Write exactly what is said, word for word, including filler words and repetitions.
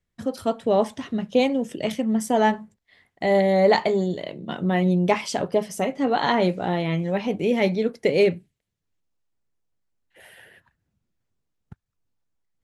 اخد خطوة وافتح مكان وفي الاخر مثلا آه لا ال- ما ما ينجحش او كده، فساعتها بقى هيبقى يعني الواحد ايه، هيجيله اكتئاب.